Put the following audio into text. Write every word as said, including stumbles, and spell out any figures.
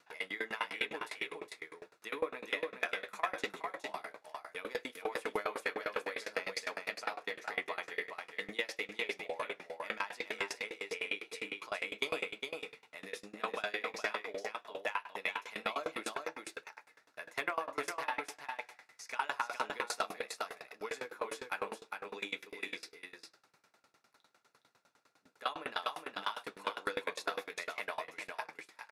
and you're not able to, they're going to get better cards in your car. They'll get the Force of Wells, they'll get the Wastelands, they'll amp out their trade binder, and yes, they need more. And Magic is a to-play game, and there's no better example of that than a ten dollar booster pack. That ten dollar booster pack, it's gotta have some good stuff in it. Wizard of the Coast, I don't, I don't believe is is dumb enough not to put really good stuff in a ten dollar booster pack.